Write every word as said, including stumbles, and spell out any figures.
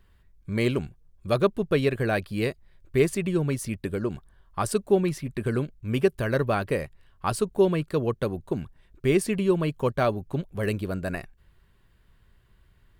மேலும் வகப்புப் பெயர்களாகிய பேசிடியோமைசீட்டுகளும் அசுக்கோமைசீட்டுகளும் மிகத் தளர்வாக அசுக்கோமைக்கஓட்டவுக்கும் பேசிடியோமைக்கோட்டாவுக்கும் வழங்கி வந்தன.